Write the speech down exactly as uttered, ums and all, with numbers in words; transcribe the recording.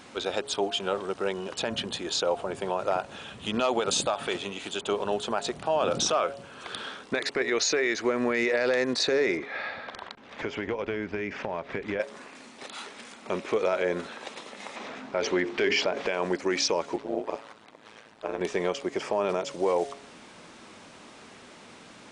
as a head torch, you know, to bring attention to yourself or anything like that. You know where the stuff is and you can just do it on automatic pilot. So, next bit you'll see is when we L N T, because we've got to do the fire pit yet and put that in as we've douched that down with recycled water and anything else we could find, and that's well